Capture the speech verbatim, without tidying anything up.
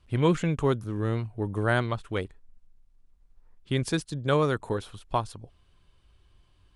He motioned toward the room where Graham must wait. He insisted no other course was possible.